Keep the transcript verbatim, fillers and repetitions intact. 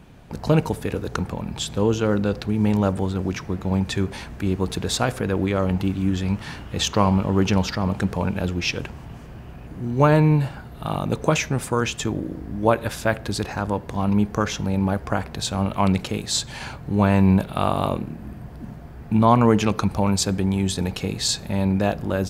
The clinical fit of the components. Those are the three main levels at which we're going to be able to decipher that we are indeed using a Straumann, original Straumann component as we should. When uh, the question refers to what effect does it have upon me personally in my practice on, on the case, when um, non-original components have been used in a case, and that led